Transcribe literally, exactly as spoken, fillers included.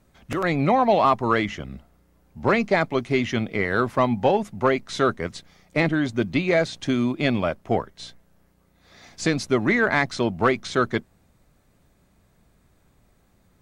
During normal operation, brake application air from both brake circuits enters the D S two inlet ports. Since the rear axle brake circuit